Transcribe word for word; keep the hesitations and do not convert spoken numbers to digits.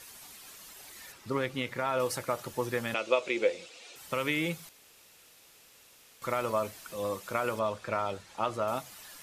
V druhej knihe Kráľov sa krátko pozrieme na dva príbehy. Prvý, kráľoval, kráľoval kráľ Aza